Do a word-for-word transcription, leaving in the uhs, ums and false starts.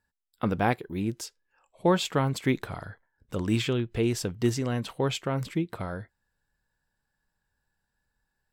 On the back it reads, Horse-Drawn Streetcar, the leisurely pace of Disneyland's horse-drawn streetcar.